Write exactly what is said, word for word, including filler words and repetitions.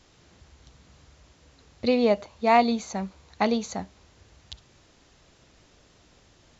привет я алиса алиса